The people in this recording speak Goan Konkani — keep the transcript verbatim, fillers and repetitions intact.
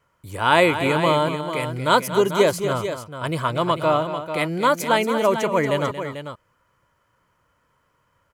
ह्या ए.टी.एमांत केन्नाच गर्दी आसना आनी हांगां म्हाका केन्नाच लायनीन रावचें पडलें ना.